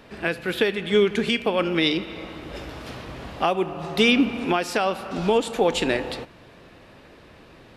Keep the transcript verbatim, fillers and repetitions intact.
has persuaded you to heap on me, I would deem myself most fortunate